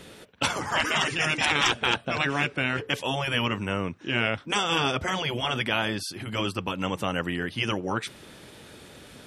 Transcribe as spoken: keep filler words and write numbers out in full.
right here and there. Like right there. If only they would have known. Yeah. No, uh, apparently one of the guys who goes to Button-Up-A-Thon every year, he either works